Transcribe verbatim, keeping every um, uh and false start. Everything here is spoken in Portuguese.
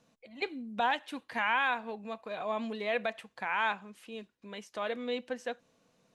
Ele bate o carro, alguma coisa, ou a mulher bate o carro, enfim, uma história meio parecida